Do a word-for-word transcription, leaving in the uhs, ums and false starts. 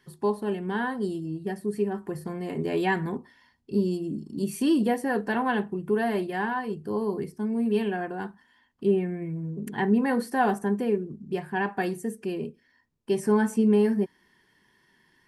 esposo alemán y ya sus hijas pues son de, de allá, ¿no? Y, y sí, ya se adaptaron a la cultura de allá y todo, están muy bien, la verdad. Em, a mí me gusta bastante viajar a países que, que son así medios